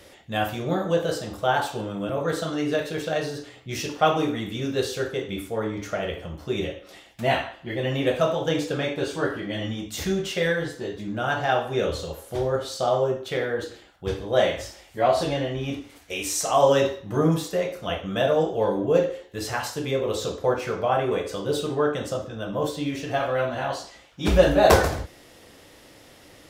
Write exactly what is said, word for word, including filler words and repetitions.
Now, if you weren't with us in class when we went over some of these exercises, you should probably review this circuit before you try to complete it. Now, you're going to need a couple things to make this work. You're going to need two chairs that do not have wheels, so four solid chairs with legs. You're also going to need a solid broomstick, like metal or wood. This has to be able to support your body weight. So this would work in something that most of you should have around the house. Even better,